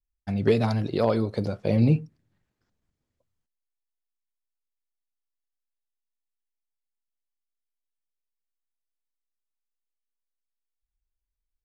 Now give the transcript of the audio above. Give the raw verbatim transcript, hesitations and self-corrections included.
يعني بعيد عن الاي اي وكده، فاهمني؟